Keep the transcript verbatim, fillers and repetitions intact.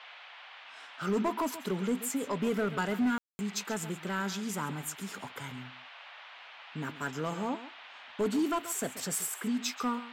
Hluboko v truhlici objevil barevná svíčka z vitráží zámeckých oken. Napadlo ho podívat se přes sklíčko